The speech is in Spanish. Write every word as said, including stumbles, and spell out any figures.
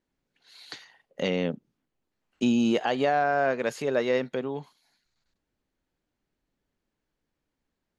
Eh, y allá, Graciela, allá en Perú.